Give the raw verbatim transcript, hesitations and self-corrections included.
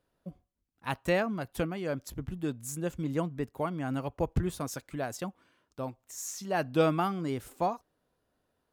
À terme, actuellement, il y a un petit peu plus de dix-neuf millions de bitcoins, mais il n'y en aura pas plus en circulation. Donc, si la demande est forte,